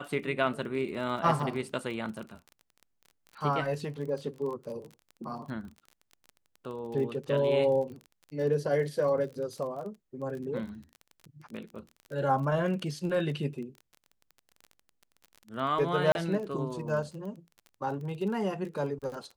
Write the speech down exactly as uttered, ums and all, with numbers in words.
Citric answer भी हाँ acid भी हाँ इसका सही आंसर था। ठीक हाँ है। एसिट्रिक एसिड भी होता है। हाँ हम्म तो ठीक है, चलिए। तो मेरे साइड से और एक सवाल तुम्हारे लिए। हम्म बिल्कुल। रामायण किसने लिखी थी? वेदव्यास रामायण ने, तो तुलसीदास ने, वाल्मीकि ने, या फिर कालिदास